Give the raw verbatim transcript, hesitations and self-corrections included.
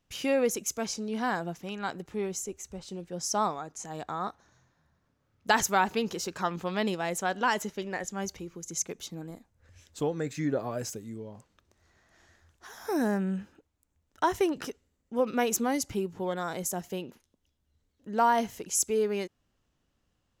purest expression you have. I think like the purest expression of your soul, I'd say art. That's where I think it should come from anyway. So I'd like to think that's most people's description on it. So what makes you the artist that you are? Um, I think what makes most people an artist, I think life experience.